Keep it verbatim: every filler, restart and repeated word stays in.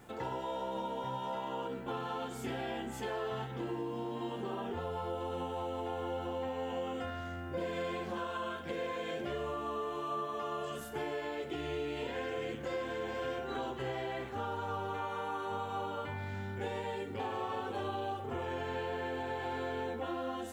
con paciencia tu dolor. Deja que Dios te guíe y te proteja en cada